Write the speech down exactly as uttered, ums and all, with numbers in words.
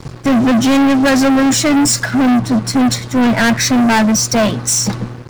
The Virginia resolutions constitute joint action by the states.